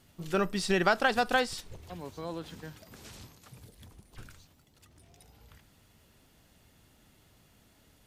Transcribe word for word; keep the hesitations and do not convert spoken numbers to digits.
Tô dando um piso nele. Vai atrás, vai atrás. Vamos, eu tô na loot aqui.